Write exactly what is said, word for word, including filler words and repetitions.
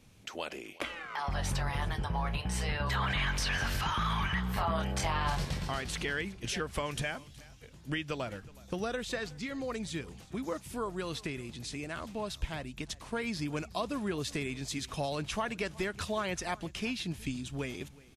twenty. Elvis Duran in the Morning Zoo. Don't answer the phone. Phone tab. All right, Scary, it's your phone tab. Read the letter. The letter says, Dear Morning Zoo, we work for a real estate agency, and our boss, Patty, gets crazy when other real estate agencies call and try to get their clients' application fees waived